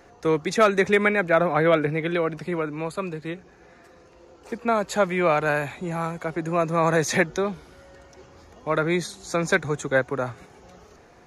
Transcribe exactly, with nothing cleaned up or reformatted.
तो पीछे वाले देख लिया मैंने, अब जा रहा हूँ आगे वाले देखने के लिए। और देखिए मौसम देखिए कितना अच्छा व्यू आ रहा है, यहाँ काफ़ी धुआं धुआं हो रहा है इस साइड तो, और अभी सनसेट हो चुका है पूरा।